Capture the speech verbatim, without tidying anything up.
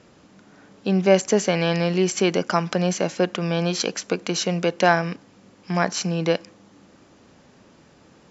investors and analysts said the company's efforts to manage expectations better are much needed